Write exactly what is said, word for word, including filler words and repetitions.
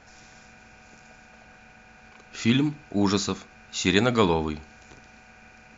фильм ужасов сиреноголовый